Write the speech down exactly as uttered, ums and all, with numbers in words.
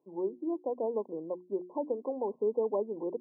會一九九六年六月批准公務小組委員會的